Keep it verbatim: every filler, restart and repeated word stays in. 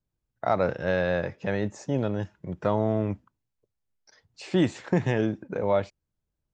Cara, é que é medicina, né? Então, difícil. Eu acho.